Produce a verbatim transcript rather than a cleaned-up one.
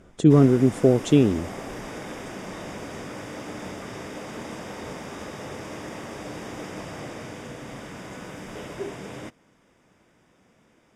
two hundred fourteen,